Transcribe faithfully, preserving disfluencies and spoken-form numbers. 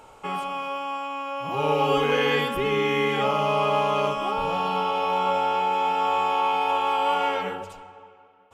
always be apart.